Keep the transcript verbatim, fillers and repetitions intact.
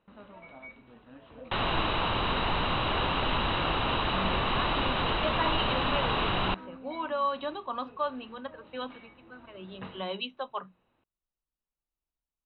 Seguro, yo no conozco ningún atractivo turístico en Medellín, lo he visto por